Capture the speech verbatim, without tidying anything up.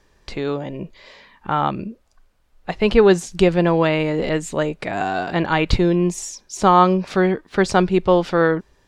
too. And um, I think it was given away as like uh, an iTunes song for, for some people for